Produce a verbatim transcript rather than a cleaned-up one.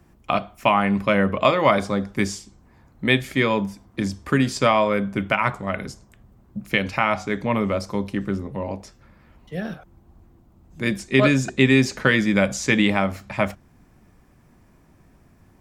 a fine player, but otherwise, like, this midfield is pretty solid. The back line is fantastic. One of the best goalkeepers in the world. Yeah. It's it but, is it is crazy that City have have